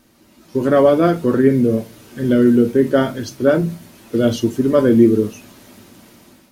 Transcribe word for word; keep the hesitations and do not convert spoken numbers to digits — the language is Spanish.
Fue grabada corriendo en la Biblioteca Strand tras su firma de libros.